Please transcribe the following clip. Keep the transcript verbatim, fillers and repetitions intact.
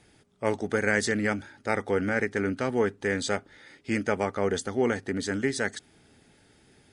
Alkuperäisen ja tarkoin määritellyn tavoitteensa hintavakaudesta huolehtimisen lisäksi